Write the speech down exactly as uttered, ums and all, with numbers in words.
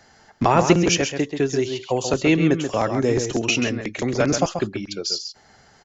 Masing beschäftigte sich außerdem mit Fragen der historischen Entwicklung seines Fachgebietes.